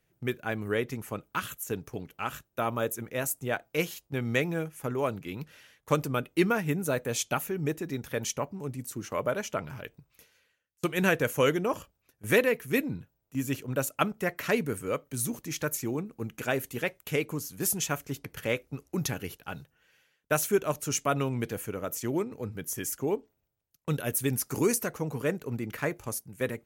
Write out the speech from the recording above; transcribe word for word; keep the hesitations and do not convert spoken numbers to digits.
mit einem Rating von achtzehn Komma acht damals im ersten Jahr echt eine Menge verloren ging, konnte man immerhin seit der Staffelmitte den Trend stoppen und die Zuschauer bei der Stange halten. Zum Inhalt der Folge noch: Vedek Winn, die sich um das Amt der Kai bewirbt, besucht die Station und greift direkt Keikos wissenschaftlich geprägten Unterricht an. Das führt auch zu Spannungen mit der Föderation und mit Sisko. Und als Winns größter Konkurrent um den Kai-Posten Vedek